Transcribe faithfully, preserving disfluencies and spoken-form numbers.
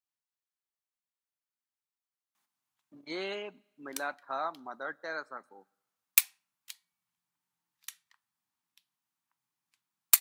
ये मिला था मदर टेरेसा को।